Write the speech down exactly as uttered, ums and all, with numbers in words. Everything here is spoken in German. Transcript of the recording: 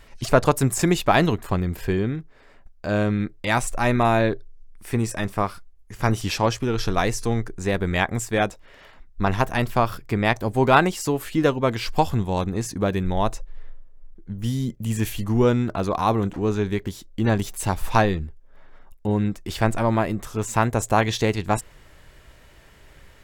ich war trotzdem ziemlich beeindruckt von dem Film. Ähm, erst einmal finde ich es einfach, fand ich die schauspielerische Leistung sehr bemerkenswert. Man hat einfach gemerkt, obwohl gar nicht so viel darüber gesprochen worden ist, über den Mord, wie diese Figuren, also Abel und Ursel, wirklich innerlich zerfallen. Und ich fand es einfach mal interessant, dass dargestellt wird, was